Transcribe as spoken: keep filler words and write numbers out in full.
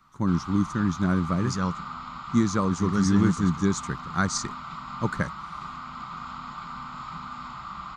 Corners Lutheran. He's not invited? He's elder. He is elder. He, he lives in the district. I see. Okay.